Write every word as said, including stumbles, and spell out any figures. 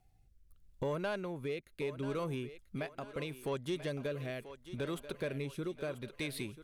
ਉਹਨਾਂ ਨੂੰ ਵੇਖ ਕੇ ਦੂਰੋਂ ਹੀ ਮੈਂ ਆਪਣੀ ਫੌਜੀ ਜੰਗਲ ਹੈਟ ਦਰੁਸਤ ਕਰਨੀ ਸ਼ੁਰੂ ਕਰ ਦਿੱਤੀ ਸੀ.